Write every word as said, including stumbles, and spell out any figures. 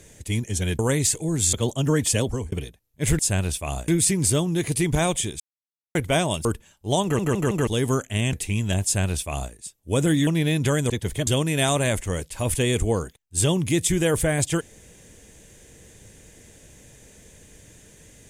Nicotine is an race or cycle underage sale prohibited. Entered satisfied. Reducing zone nicotine pouches. Balance, longer, longer, longer flavor, and nicotine that satisfies. Whether you're zoning in during the addictive camp, zoning out after a tough day at work, Zone gets you there faster.